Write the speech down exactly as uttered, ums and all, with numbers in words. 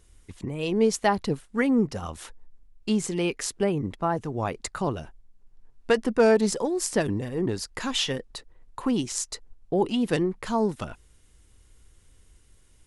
His name is that of ringdove, easily explained by the white collar. But the bird is also known as cushat, queast, or even culver.